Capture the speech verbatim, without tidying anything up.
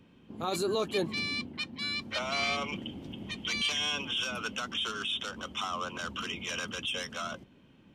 How's it looking? Um, the cans, uh, the ducks are starting to pile in there pretty good. I bet you I got